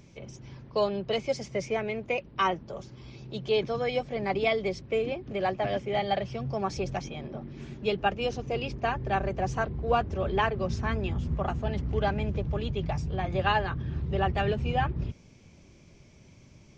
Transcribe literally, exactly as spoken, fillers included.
con precios excesivamente altos y que todo ello frenaría el despegue de la alta velocidad en la región, como así está siendo. Y el Partido Socialista, tras retrasar cuatro largos años por razones puramente políticas la llegada de la alta velocidad,